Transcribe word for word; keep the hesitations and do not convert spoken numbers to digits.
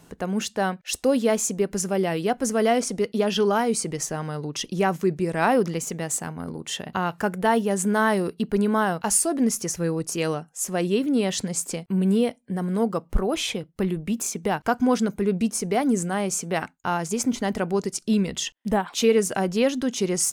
Потому что что я себе позволяю? Я позволяю себе, я желаю себе самое лучшее, я выбираю для себя самое лучшее. А когда я знаю и понимаю особенности своего тела, своей внешности, мне намного проще полюбить себя. Как можно полюбить себя, не зная себя? А здесь начинает работать имидж. Да. Через одежду, через